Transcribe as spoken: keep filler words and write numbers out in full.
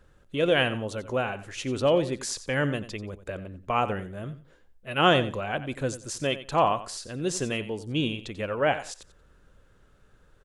The other animals are glad, for she was always experimenting with them and bothering them, and I am glad because the snake talks, and this enables me to get a rest.